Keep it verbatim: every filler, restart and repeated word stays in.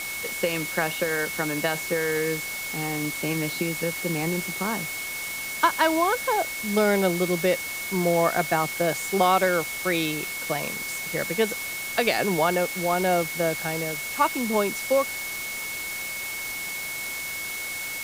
Same pressure from investors and same issues with demand and supply. I, I want to learn a little bit more about the slaughter-free claims here, because again, one of one of the kind of talking points for